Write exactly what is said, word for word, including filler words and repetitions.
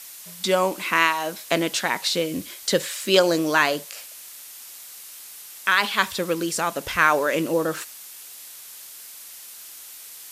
don't have an attraction to feeling like I have to release all the power in order